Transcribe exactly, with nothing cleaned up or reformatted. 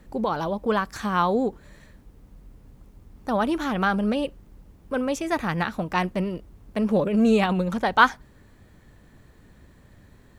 กูบอกแล้วว่ากูรักเขาแต่ว่าที่ผ่านมามันไม่มันไม่ใช่สถานะของการเป็นเป็นผัวเป็นเมียมึงเข้าใจปะ